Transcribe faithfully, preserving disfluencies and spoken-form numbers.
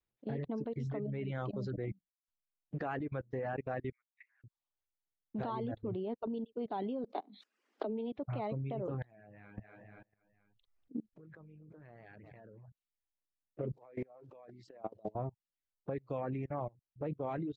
एक अरे तू नंबर की किस दिन कमी मेरी दिखती है आंखों से मुझे तो। देख। गाली मत दे यार, गाली मत दे, गाली गाली ना दे। थोड़ी है, कमीनी कोई गाली होता है? कमीनी तो हाँ कैरेक्टर कमीनी तो होता है यार, यार यार यार यार यार है। फुल कमीनी तो है यार, खैर वो। पर भाई यार गाली से याद आया, भाई गाली ना, भाई गाली